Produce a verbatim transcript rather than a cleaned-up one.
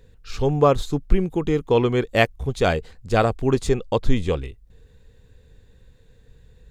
সোমবার সুপ্রিম কোর্টের কলমের এক খোঁচায় যারা পড়েছেন অথৈ জলে